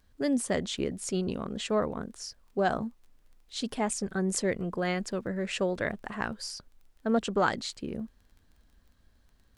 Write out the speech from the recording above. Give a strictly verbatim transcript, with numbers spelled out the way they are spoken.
Lynn said she had seen you on the shore once. Well, she cast an uncertain glance over her shoulder at the house. I'm much obliged to you.